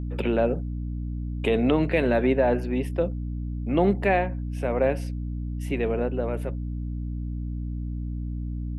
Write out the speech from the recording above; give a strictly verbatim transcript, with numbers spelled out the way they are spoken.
otro lado, que nunca en la vida has visto, nunca sabrás si de verdad la vas a